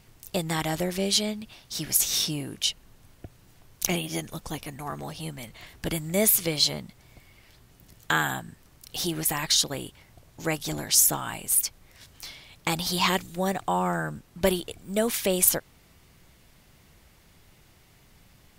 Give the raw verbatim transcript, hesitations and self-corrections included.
In that other vision, he was huge. And he didn't look like a normal human. But in this vision, um, he was actually regular sized. And he had one arm, but he no face or